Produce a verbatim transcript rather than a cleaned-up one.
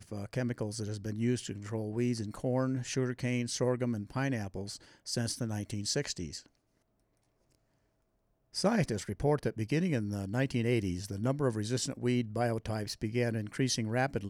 uh, chemicals that has been used to control weeds in corn, sugarcane, sorghum, and pineapples since the nineteen sixties. Scientists report that beginning in the nineteen eighties, the number of resistant weed biotypes began increasing rapidly